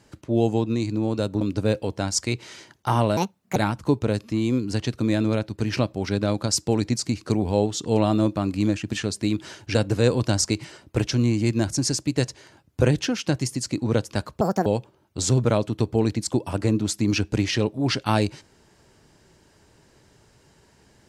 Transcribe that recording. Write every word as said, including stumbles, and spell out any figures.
pôvodných nôd a budú dve otázky, ale krátko predtým, začiatkom januára, tu prišla požiadavka z politických kruhov, z Olano, pán Gimeši prišiel s tým, že dve otázky. Prečo nie jedna? Chcem sa spýtať, prečo štatistický úrad tak po zobral túto politickú agendu s tým, že prišiel už aj